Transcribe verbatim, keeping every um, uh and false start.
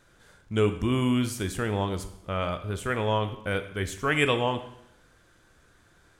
No booze. They string along as uh, they string along. Uh, they string it along.